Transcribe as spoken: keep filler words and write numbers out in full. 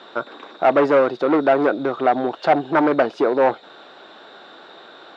À, bây giờ thì cháu Lực đang nhận được là một trăm năm mươi bảy triệu rồi.